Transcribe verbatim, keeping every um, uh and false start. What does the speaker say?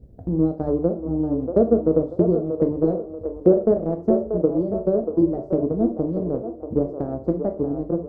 no ha caído ni un tope, pero sí hemos tenido fuertes rachas de viento y las seguiremos teniendo de hasta ochenta kilómetros